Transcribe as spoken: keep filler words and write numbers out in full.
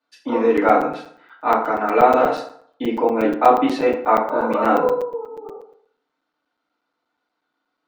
y delgadas, acanaladas y con el ápice acuminado.